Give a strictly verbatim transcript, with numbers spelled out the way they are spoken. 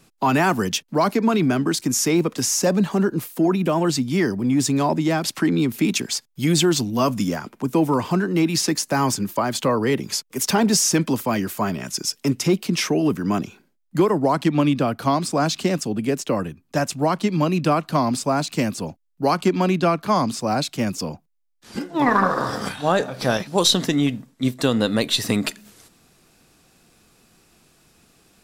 On average, Rocket Money members can save up to seven hundred forty dollars a year when using all the app's premium features. Users love the app with over one hundred eighty-six thousand five-star ratings. It's time to simplify your finances and take control of your money. Go to rocketmoney.com slash cancel to get started. That's rocketmoney.com slash cancel. rocketmoney.com slash cancel. Why? Okay. What's something you, you've done that makes you think,